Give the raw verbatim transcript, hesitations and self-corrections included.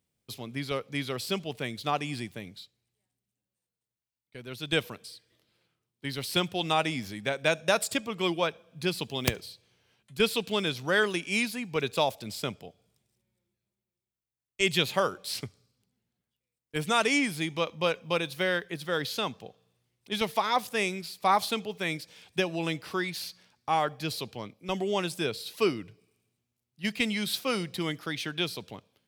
This one, these are these are simple things, not easy things. Okay, there's a difference. These are simple, not easy. That that that's typically what discipline is. Discipline is rarely easy, but it's often simple. It just hurts. It's not easy, but but but it's very it's very simple. These are five things, five simple things that will increase our discipline. Number one is this, food. You can use food to increase your discipline.